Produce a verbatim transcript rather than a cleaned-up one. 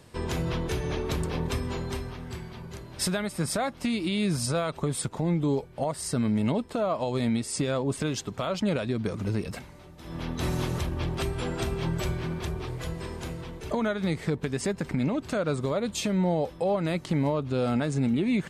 sedamnaest sati i za koju sekundu osam minuta. Ovo je emisija U središtu pažnje Radio Beograda jedan. U narednih pedesetak minuta razgovarat ćemo o nekim od najzanimljivijih